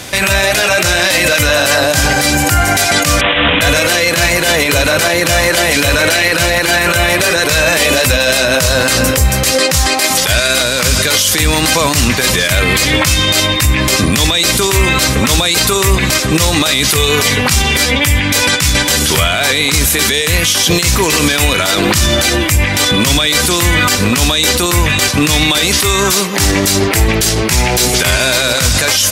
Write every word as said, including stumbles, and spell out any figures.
Cercas fiu un ponte gel, numai tu, numai tu, numai tu. Tu ai fi veșnicul meu ram, numai tu, numai tu, numai tu. Dacă